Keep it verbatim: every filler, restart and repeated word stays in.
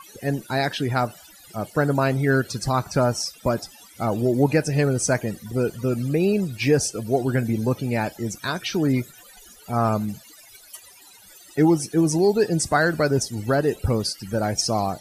and I actually have a friend of mine here to talk to us, but uh, we'll, we'll get to him in a second. The, the main gist of what we're going to be looking at is actually, um, it was, it was a little bit inspired by this Reddit post that I saw,